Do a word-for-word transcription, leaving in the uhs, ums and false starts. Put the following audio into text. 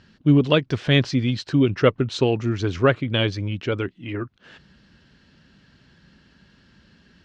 We would like to fancy these two intrepid soldiers as recognizing each other here.